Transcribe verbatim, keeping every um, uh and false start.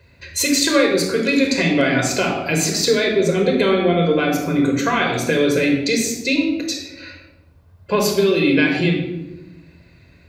six two eight was quickly detained by our staff. As six two eight was undergoing one of the lab's clinical trials, there was a distinct possibility that he had